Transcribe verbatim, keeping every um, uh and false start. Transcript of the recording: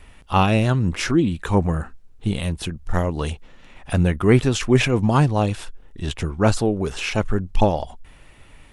"I am Tree Comber," he answered proudly, "and the greatest wish of my life is to wrestle with Shepherd Paul."